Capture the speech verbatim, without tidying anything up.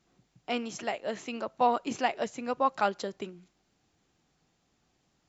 and it's like a Singapore it's like a Singapore culture thing